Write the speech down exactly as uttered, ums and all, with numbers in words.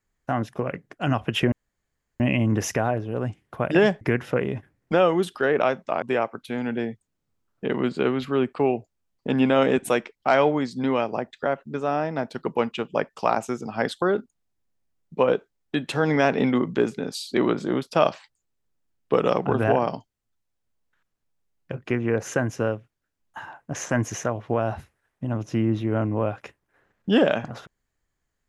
Sounds like an opportunity in disguise, really. Quite Yeah. good for you. No, it was great. I I had the opportunity. It was it was really cool. And you know, it's like I always knew I liked graphic design. I took a bunch of like classes in high school, but it, turning that into a business, it was it was tough, but uh I bet worthwhile. it'll give you a sense of a sense of self-worth, being able to use your own work. Yeah. That's